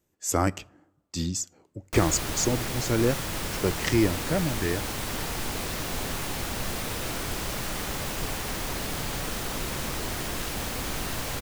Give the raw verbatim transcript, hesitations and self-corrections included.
cinq, dix ou quinze pour cent de ton salaire, tu vas créer un camembert